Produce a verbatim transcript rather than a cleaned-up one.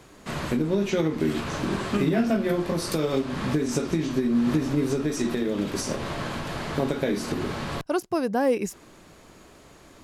І не було чого робити. І я там його просто десь за тиждень, десь днів за десять я його написав. Ось така історія. Розповідає із